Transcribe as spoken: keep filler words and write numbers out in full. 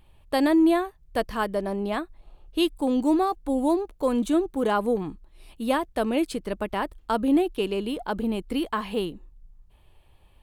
तनन्या तथा दनन्या ही कुंगुमा पूवुम कोंजूम पुरावुम या तमिळ चित्रपटात अभिनय केलेली अभिनेत्री आहे.